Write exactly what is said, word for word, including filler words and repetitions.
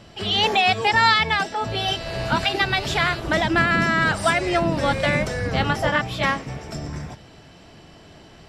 Init, pero ano, ang tubig, okay naman siya. Ma-warm yung water, kaya masarap siya.